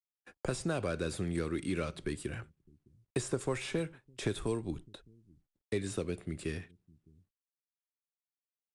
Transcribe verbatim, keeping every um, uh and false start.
پس نباید از اون یارو ایراد بگیرم. استفوردشیر چطور بود؟ الیزابت میگه